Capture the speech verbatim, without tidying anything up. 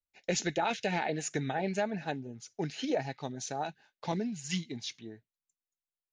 Es bedarf daher eines gemeinsamen Handelns, und hier, Herr Kommissar, kommen Sie ins Spiel.